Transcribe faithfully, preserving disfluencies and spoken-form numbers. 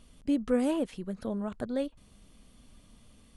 "Be brave," he went on rapidly.